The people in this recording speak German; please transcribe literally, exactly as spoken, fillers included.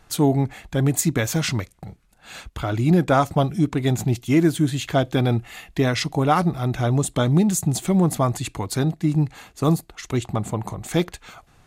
zogen, damit sie besser schmeckten. Praline darf man übrigens nicht jede Süßigkeit nennen. Der Schokoladenanteil muss bei mindestens fünfundzwanzig Prozent liegen, sonst spricht man von Konfekt.